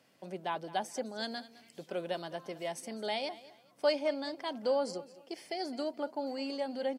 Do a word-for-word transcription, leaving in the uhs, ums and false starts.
O convidado da semana do programa da T V Assembleia foi Renan Cardoso, que fez dupla com William durante